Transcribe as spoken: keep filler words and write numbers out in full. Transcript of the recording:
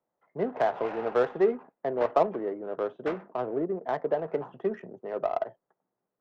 Newcastle University and Northumbria University are the leading academic institutions nearby.